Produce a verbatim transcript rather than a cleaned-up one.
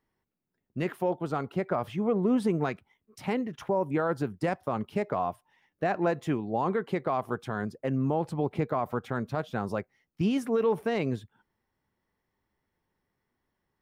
Nick Folk was on kickoffs. You were losing like ten to twelve yards of depth on kickoff. That led to longer kickoff returns and multiple kickoff return touchdowns. Like these little things